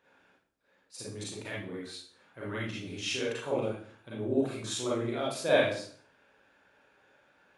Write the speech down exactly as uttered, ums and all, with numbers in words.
said Mister Kenwigs, arranging his shirt collar and walking slowly upstairs.